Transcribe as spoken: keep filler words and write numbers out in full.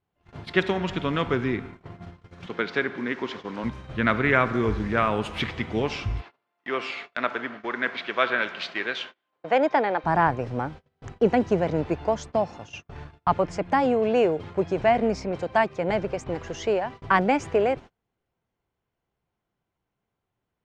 Σκέφτομαι όμως και το νέο παιδί στο Περιστέρι που είναι είκοσι χρονών για να βρει αύριο δουλειά ως ψυκτικός ή ως ένα παιδί που μπορεί να επισκευάζει ανελκυστήρες. Δεν ήταν ένα παράδειγμα, ήταν κυβερνητικός στόχος. Από τις επτά Ιουλίου που η κυβέρνηση Μητσοτάκη ανέβηκε στην εξουσία, ανέστηλε